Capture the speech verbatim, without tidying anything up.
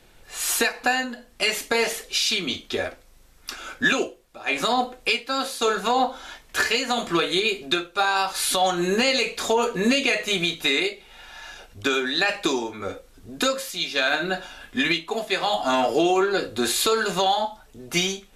certaines espèces chimiques. L'eau, par exemple, est un solvant très employé de par son électronégativité de l'atome d'oxygène, lui conférant un rôle de solvant dit